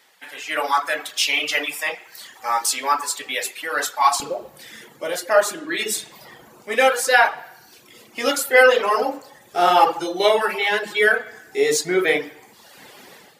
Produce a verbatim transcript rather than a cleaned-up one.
because you don't want them to change anything. Um, so you want this to be as pure as possible. But as Carson breathes, we notice that he looks fairly normal. Um, the lower hand here is moving